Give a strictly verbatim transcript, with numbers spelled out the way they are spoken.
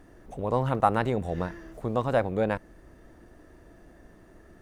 ผมก็ต้องทำตามหน้าที่ของผมอะคุณต้องเข้าใจผมด้วยนะ